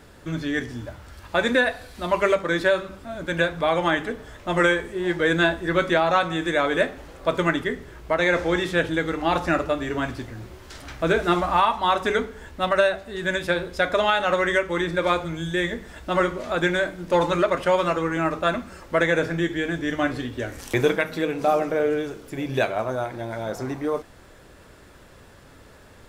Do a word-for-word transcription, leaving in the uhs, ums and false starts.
ഒന്നും സ്വീകരിച്ചില്ല. അതിൻ്റെ നമുക്കുള്ള പ്രതിഷേധത്തിൻ്റെ ഭാഗമായിട്ട് നമ്മൾ ഈ വരുന്ന ഇരുപത്തി ആറാം തീയതി രാവിലെ പത്ത് മണിക്ക് വടകര പോലീസ് സ്റ്റേഷനിലേക്ക് ഒരു മാർച്ച് നടത്താൻ തീരുമാനിച്ചിട്ടുണ്ട്. അത് നമ്മ ആ മാർച്ചിലും നമ്മുടെ ഇതിന് ശക്തമായ നടപടികൾ പോലീസിൻ്റെ ഭാഗത്തു നിന്നില്ലെങ്കിൽ നമ്മൾ അതിന് തുറന്നുള്ള പ്രക്ഷോഭ നടപടികൾ നടത്താനും Vadakara S N D P ഒന് തീരുമാനിച്ചിരിക്കുകയാണ്. എതിർ കക്ഷികൾ ഉണ്ടാവേണ്ട ഒരു സ്ഥിതിയില്ല. കാരണം S N D P O